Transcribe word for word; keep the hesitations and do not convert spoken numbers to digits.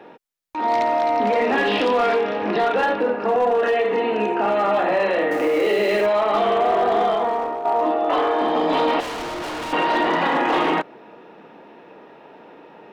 ये नश्वर जगत थोड़े दिन का है डेरा,